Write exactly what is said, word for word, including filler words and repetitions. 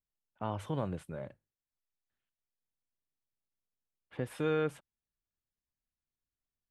ああ、そうなんですね。フェス